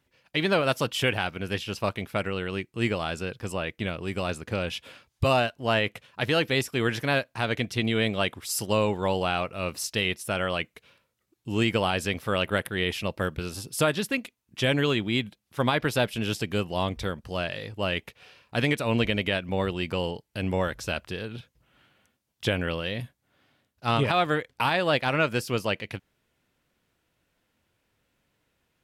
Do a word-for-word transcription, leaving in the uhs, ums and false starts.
even though that's what should happen, is they should just fucking federally re- legalize it, because, like, you know, legalize the kush. But, like, I feel like basically we're just going to have a continuing, like, slow rollout of states that are, like, legalizing for, like, recreational purposes. So I just think generally weed, from my perception, is just a good long-term play. Like, I think it's only going to get more legal and more accepted, generally. Um, yeah. However, I, like, I don't know if this was, like, a